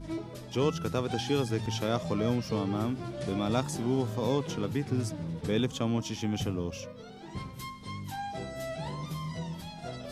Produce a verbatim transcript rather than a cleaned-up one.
ג'ורג' כתב את השיר הזה כשהיה חולה ומשועמם במהלך סיבוב הופעות של הביטלס ב-אלף תשע מאות שישים ושלוש.